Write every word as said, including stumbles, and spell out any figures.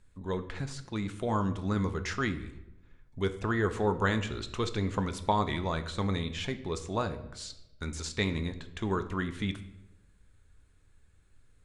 grotesquely formed limb of a tree, with three or four branches twisting from its body like so many shapeless legs, and sustaining it two or three feet.